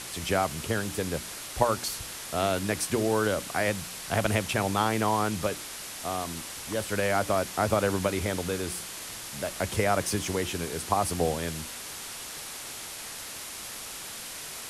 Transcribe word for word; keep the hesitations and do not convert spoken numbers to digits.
It's a job from Carrington to Parks uh, next door. To, I had I happen to have Channel nine on, but um, yesterday I thought I thought everybody handled it as a chaotic situation as possible, and